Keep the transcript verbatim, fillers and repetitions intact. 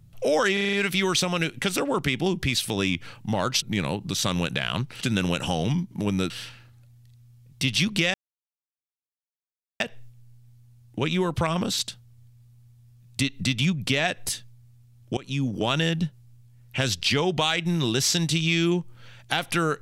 Or even if you were someone who, because there were people who peacefully marched, you know, the sun went down and then went home when the, did you get what you were promised? Did, did you get what you wanted? Has Joe Biden listened to you after